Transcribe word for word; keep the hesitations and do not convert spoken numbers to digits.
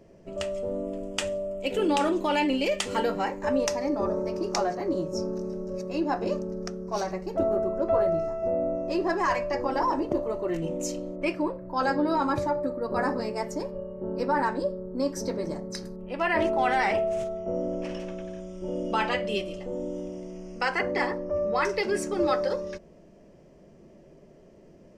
একটু নরম কলা নিলে ভালো হয়। আমি এখানে নরম দেখেই কলাটা নিয়েছি। এইভাবে কলাটাকে টুকরো টুকরো করে নিলাম। এইভাবে আরেকটা কলাও আমি টুকরো করে নিচ্ছি। দেখুন কলাগুলো আমার সব টুকরো করা হয়ে গেছে। এবার আমি নেক্সট স্টেপে যাচ্ছি। এবার আমি কড়ায় বাটার দিয়ে দিলাম। বাটারটা ওয়ান টেবিল স্পুন মতো